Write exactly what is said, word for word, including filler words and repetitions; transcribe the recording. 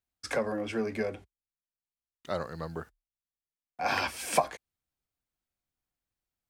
cover. It was really good. I don't remember. Ah, fuck.